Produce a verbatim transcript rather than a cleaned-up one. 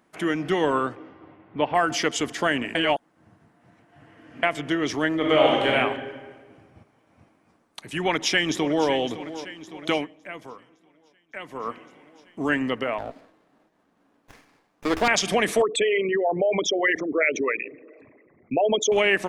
to endure the hardships of training. All you have to do is ring the bell to get out. If you want to change the world, don't ever, ever ring the bell. For the class of twenty fourteen, you are moments away from graduating, moments away from